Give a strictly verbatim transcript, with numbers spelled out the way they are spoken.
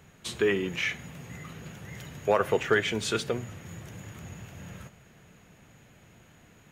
stage water filtration system.